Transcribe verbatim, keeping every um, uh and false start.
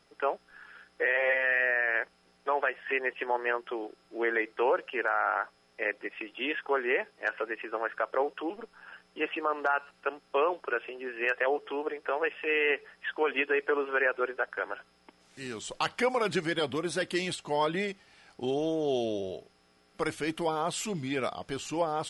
Então, é, não vai ser nesse momento o eleitor que irá é, decidir, escolher, essa decisão vai ficar para outubro, e esse mandato tampão, por assim dizer, até outubro, então vai ser escolhido aí pelos vereadores da Câmara. Isso. A Câmara de Vereadores é quem escolhe o prefeito a assumir, a pessoa a assumir